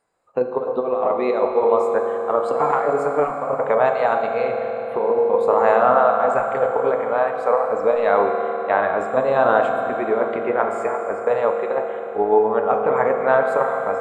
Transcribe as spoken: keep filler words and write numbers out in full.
جوه الدول العربية أو جوه مصر. أنا بصراحة عايز أسافر مرة كمان يعني إيه في أوروبا بصراحة. يعني أنا عايز أحكي لك وأقول لك إن أنا نفسي أروح أسبانيا أوي. يعني أسبانيا أنا شفت فيديوهات كتير عن السياحة في أسبانيا وكده، ومن أكتر الحاجات اللي أنا نفسي أروحها في